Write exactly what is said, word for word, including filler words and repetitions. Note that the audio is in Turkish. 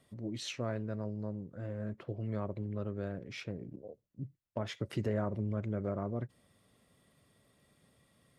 Bu İsrail'den alınan e, tohum yardımları ve şey başka fide yardımlarıyla beraber